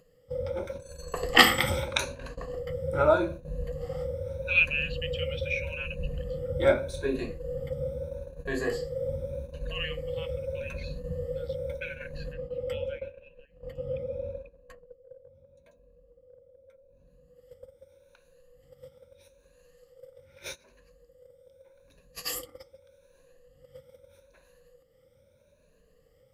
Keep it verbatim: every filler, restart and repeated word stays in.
Hello? Hello, may I speak to Mister Sean Adams, please? Yeah, speaking. Who's this? I'm calling on behalf of the police. There's been an accident involving...